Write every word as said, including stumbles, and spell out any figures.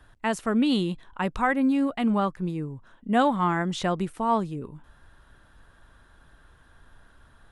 As for me, I pardon you and welcome you. No harm shall befall you.